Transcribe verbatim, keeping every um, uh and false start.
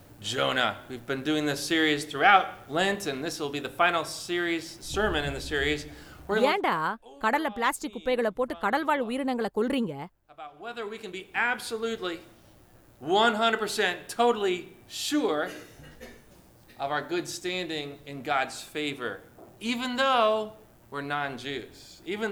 Jonah. We've been doing this series throughout Lent, and this will be the final series sermon in the series. ஏண்டா கடல்ல plastic குப்பைகளை போட்டு கடல்வாழ் உயிரினங்களை கொல்றீங்க? About whether we can be absolutely one hundred percent totally sure of our good standing in God's favor, even though we're non-Jews. Even